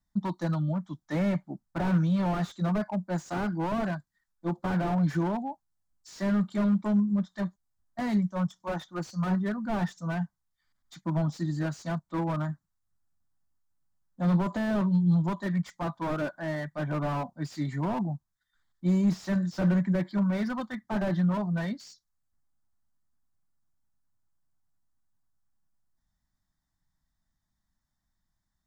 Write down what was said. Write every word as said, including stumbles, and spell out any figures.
não estou tendo muito tempo, para mim eu acho que não vai compensar agora eu pagar um jogo, sendo que eu não estou muito tempo com ele, então tipo, eu acho que vai ser mais dinheiro gasto, né? Tipo, vamos dizer assim, à toa, né? Eu não vou ter, eu não vou ter vinte e quatro horas é, para jogar esse jogo, e sendo, sabendo que daqui a um mês eu vou ter que pagar de novo, não é isso?